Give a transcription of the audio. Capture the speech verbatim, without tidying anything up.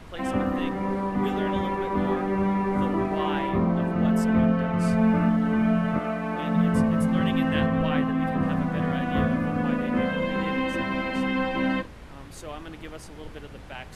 place of a thing, we learn a little bit more the why of what someone does. And it's, it's learning in that why that we can have a better idea of why they did what they did in some ways. Um, so I'm going to give us a little bit of the backstory.